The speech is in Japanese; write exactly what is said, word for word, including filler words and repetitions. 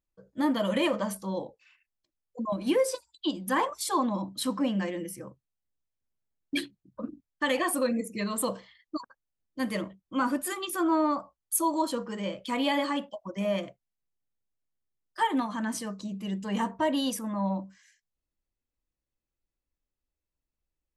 なんだろう、例を出すと、この友人に財務省の職員がいるんですよ。彼がすごいんですけど、そう、まあなんていうの、まあ普通にその、総合職で、キャリアで入った子で、彼の話を聞いてると、やっぱり、その、